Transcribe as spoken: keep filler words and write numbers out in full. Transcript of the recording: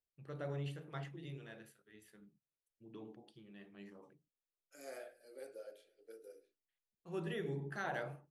um protagonista masculino, né? Dessa vez mudou um pouquinho, né? Mais jovem. É, é verdade, é verdade. Rodrigo, cara,